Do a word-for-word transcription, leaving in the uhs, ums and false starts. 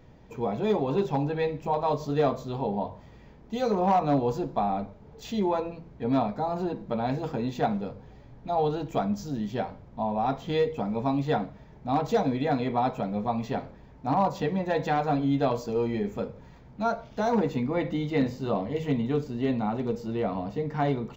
出来，所以我是从这边抓到资料之后哈。第二个的话呢，我是把气温有没有？刚刚是本来是横向的，那我是转置一下啊，把它贴转个方向，然后降雨量也把它转个方向，然后前面再加上一到十二月份。那待会请各位第一件事哦，也许你就直接拿这个资料哈，先开一个